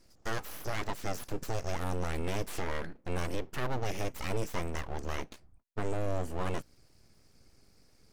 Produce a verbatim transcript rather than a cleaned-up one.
that photography's completely online nature, and that he probably hates anything that would, like, remove one of